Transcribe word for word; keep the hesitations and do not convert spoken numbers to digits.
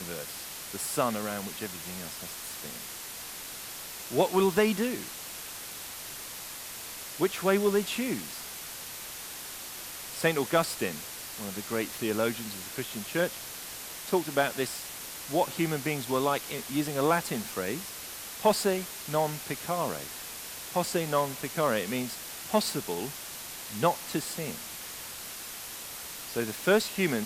universe, the sun around which everything else has to spin. What will they do? Which way will they choose? Saint Augustine, one of the great theologians of the Christian church, talked about this, what human beings were like, using a Latin phrase, posse non peccare. Posse non peccare, it means possible not to sin. So the first humans